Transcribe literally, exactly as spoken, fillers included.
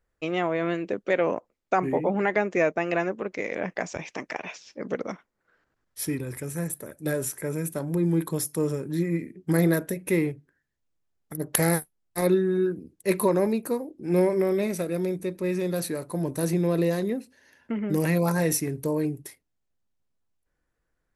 pequeña, obviamente, pero tampoco es Sí, una cantidad tan grande porque las casas están caras, es verdad. sí, las casas están, las casas están muy, muy costosas. Y imagínate que acá al económico, no, no necesariamente pues en la ciudad como tal, sino aledaños, Ujú. no se baja de ciento veinte.